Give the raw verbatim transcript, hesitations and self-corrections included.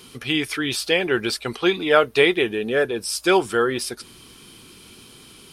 M P three standard is completely outdated, and yet it's still very successful.